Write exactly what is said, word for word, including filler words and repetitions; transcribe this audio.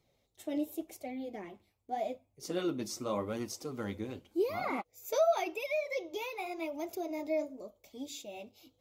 twenty-six thirty-nine. But it, it's a little bit slower, but it's still very good. Yeah. Wow. So I did it again, and I went to another location.